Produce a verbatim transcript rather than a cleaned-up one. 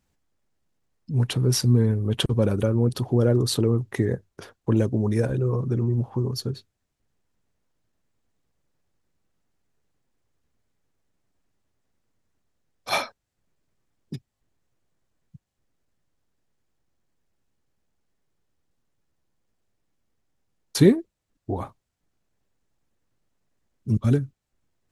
Muchas veces me, me echo para atrás al momento de jugar algo solo porque por la comunidad de, lo- de los mismos juegos, ¿sabes? ¿Sí? Guau, vale.